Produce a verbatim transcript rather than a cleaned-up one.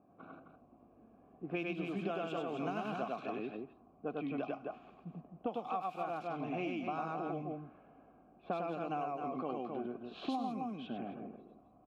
Ik weet niet of u daar eens over nagedacht heeft, dat u da, toch afvraagt van, hé, hey, waarom zou dat nou een koperen slang zijn?